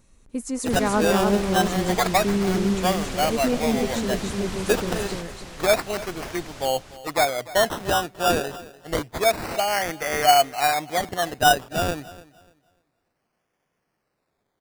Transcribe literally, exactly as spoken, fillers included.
He's disregarding all the just went to the Super Bowl. They got a bunch of young players, and they just signed a, um, I'm blanking on the guy's name,